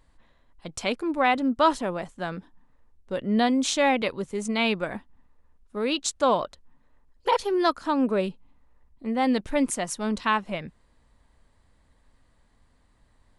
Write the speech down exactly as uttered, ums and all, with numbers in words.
had taken bread and butter with them, but none shared it with his neighbour, for each thought, "Let him look hungry, and then the princess won't have him."